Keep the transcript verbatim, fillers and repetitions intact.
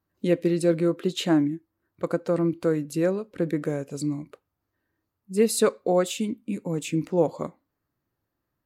Я передергиваю плечами, по которым то и дело пробегает озноб. Здесь все очень и очень плохо.